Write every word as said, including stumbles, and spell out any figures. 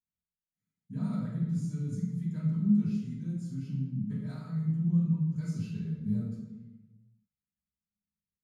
Ja, da gibt es äh, signifikante Unterschiede zwischen P R-Agenturen und Pressestellen. Während